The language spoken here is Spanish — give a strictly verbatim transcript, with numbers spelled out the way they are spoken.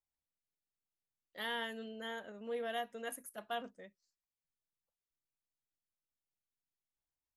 Ah, una, muy barato, una sexta parte.